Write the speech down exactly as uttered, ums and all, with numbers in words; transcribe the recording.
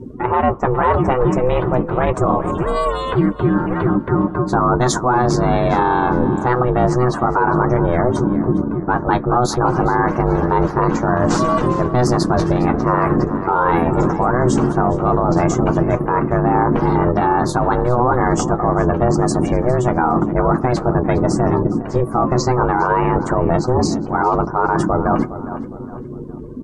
I had the Brampton to meet with Rachel. So this was a uh, family business for about a hundred years, but like most North American manufacturers, the business was being attacked by importers, so globalization was a big factor there. And uh, so when new owners took over the business a few years ago, they were faced with a big decision: keep focusing on their high-end tool business, where all the products were built.